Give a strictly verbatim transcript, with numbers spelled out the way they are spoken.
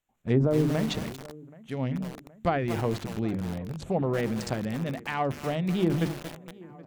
as I was mentioning, joined by the host of Believe in Ravens, former Ravens tight end, and our friend. He is